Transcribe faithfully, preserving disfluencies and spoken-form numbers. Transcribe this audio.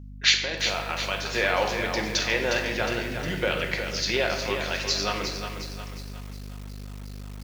Später arbeitete er auch mit dem Trainer Jan Lüberg sehr erfolgreich zusammen.